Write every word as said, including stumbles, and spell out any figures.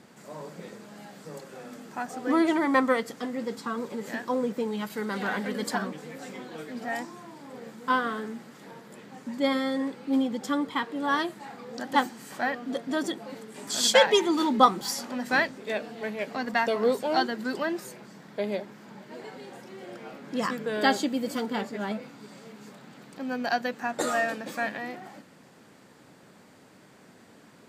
Oh, okay. So the possibly. We're going to remember it's under the tongue, and it's yeah. the only thing we have to remember yeah, under, under the, the tongue. tongue. Okay. Um, then we need the tongue papillae. Is that the uh, front? Th those are, should back? be the little bumps. On the front? Yep, right here. Or the back the ones? Root one? Oh, the root ones? Right here. Yeah, that should be the tongue papillae. And then the other papillae on the front, right?